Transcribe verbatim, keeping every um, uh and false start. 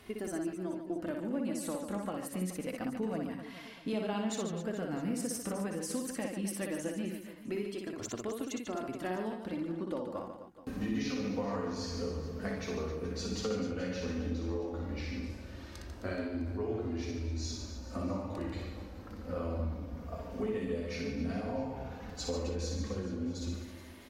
Пита за нивно управување со пропалестинските кампувања и ја бранеше одлуката на ООН се спроведе судска истрага за нив, бидејќи како што посочи тоа би траело премногу долго. Judicial inquiry is actually it's a term that actually means a royal commission, and royal commissions are not quick. Um, we need action now. That's why Jay Sinclair, the Minister